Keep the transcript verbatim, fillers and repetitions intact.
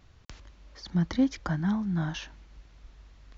смотреть канал наш